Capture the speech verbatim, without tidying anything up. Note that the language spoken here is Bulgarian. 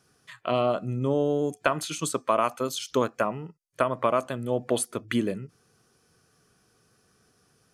А, но там всъщност апарата, защо е там? Там апаратът е много по-стабилен